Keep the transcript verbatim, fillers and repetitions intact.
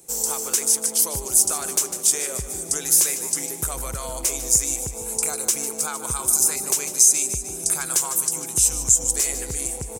Population control, it started with the jail. Really slavery that covered all A to Z. Gotta be a powerhouse, this ain't no way to see. Kinda hard for you to choose who's the enemy.